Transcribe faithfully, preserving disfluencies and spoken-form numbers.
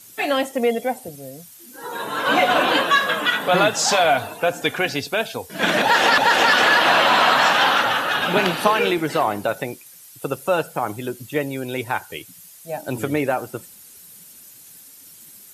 Very nice to be in the dressing room. Well, that's, uh, that's the Chrissy special. When he finally resigned, I think, for the first time, he looked genuinely happy. Yeah. And for me, that was the